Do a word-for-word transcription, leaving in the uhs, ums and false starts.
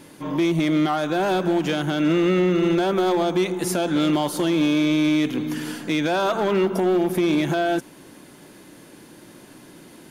بهم عذاب جهنم وبئس المصير إذا ألقوا فيها